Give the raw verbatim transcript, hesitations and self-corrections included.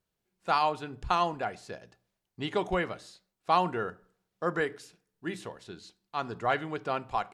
thousand pound, I said. Nico Cuevas, founder, Urbix Resources, on the Driving with Don podcast.